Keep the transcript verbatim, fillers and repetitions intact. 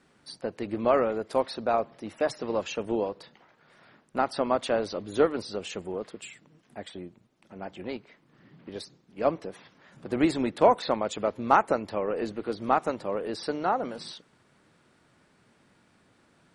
So that the Gemara that talks about the festival of Shavuot, not so much as observances of Shavuot, which actually are not unique, you just Yom Tov. But the reason we talk so much about Matan Torah is because Matan Torah is synonymous